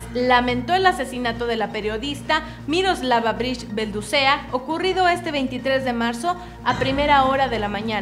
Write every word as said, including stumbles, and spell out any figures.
lamentó el asesinato de la periodista Miroslava Bridge Beldusea, ocurrido este veintitrés de marzo a primera hora de la mañana.